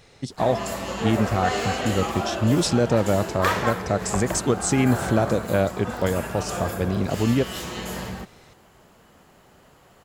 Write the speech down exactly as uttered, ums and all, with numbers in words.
Ich auch jeden Tag vom Feverpitch Newsletter, werktags sechs Uhr zehn flattert er in euer Postfach, wenn ihr ihn abonniert.